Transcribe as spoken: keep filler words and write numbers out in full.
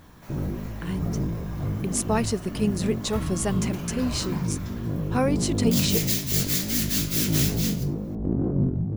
And, in spite of the king's rich offers and temptations, hurried to take ship.